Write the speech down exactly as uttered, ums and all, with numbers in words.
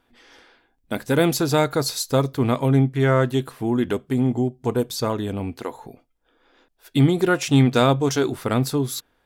na kterém se zákaz startu na olympiádě kvůli dopingu podepsal jenom trochu. V imigračním táboře u Francouzska